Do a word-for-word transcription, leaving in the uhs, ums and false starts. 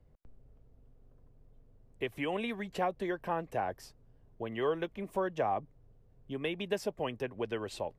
If you only reach out to your contacts when you're looking for a job, you may be disappointed with the result.